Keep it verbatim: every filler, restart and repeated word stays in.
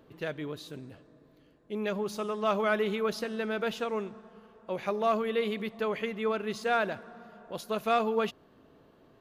الكتاب والسنة. إنه صلى الله عليه وسلم بشر أوحى الله إليه بالتوحيد والرسالة واصطفاه